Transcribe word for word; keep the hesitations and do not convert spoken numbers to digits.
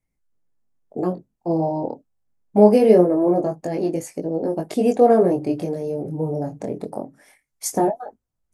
なんか、もげるようなものだったらいいですけど、なんか切り取らないといけないようなものだったりとかしたら、